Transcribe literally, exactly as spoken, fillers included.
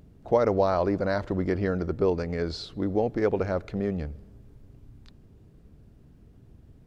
quite a while, even after we get here into the building, is we won't be able to have communion.